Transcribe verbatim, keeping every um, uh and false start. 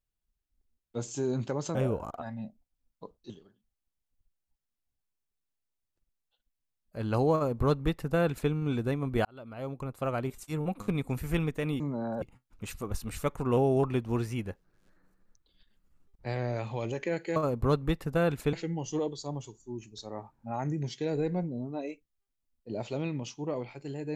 بس انت مثلا ايوه، يعني اللي هو براد بيت ده الفيلم اللي دايما بيعلق معايا وممكن اتفرج عليه كتير، وممكن يكون في فيلم تاني مش ف... بس مش فاكره، اللي هو وورلد وور زي ده. آه هو ده كده كده اه براد بيت ده الفيلم. فيلم مشهور أوي، بس انا ما شفتوش بصراحه. انا عندي مشكله دايما ان انا ايه، الافلام المشهوره او الحاجات اللي هي